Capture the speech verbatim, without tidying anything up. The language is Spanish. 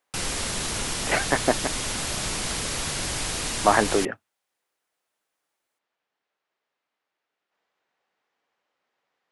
Más el tuyo.